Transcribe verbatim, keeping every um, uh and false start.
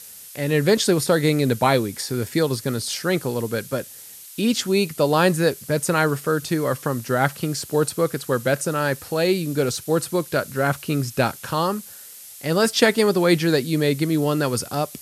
And eventually we'll start getting into bye weeks, so the field is going to shrink a little bit. But each week, the lines that Betts and I refer to are from DraftKings Sportsbook. It's where Betts and I play. You can go to sportsbook dot draftkings dot com. And let's check in with a wager that you made. Give me one that was up